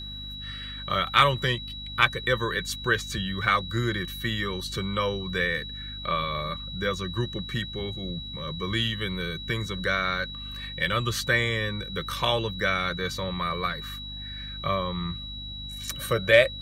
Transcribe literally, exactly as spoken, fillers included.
Uh, I don't think I could ever express to you how good it feels to know that uh, there's a group of people who uh, believe in the things of God and understand the call of God that's on my life. Um, for that,